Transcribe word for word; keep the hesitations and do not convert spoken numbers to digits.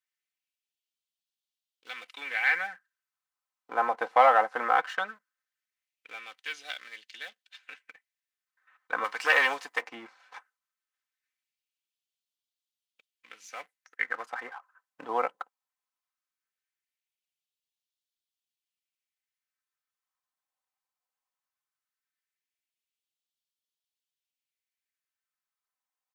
لما تكون جعانة، لما بتتفرج على فيلم اكشن، لما بتزهق من الكلاب لما بتلاقي ريموت التكييف. بالظبط، اجابة صحيحة. دورك.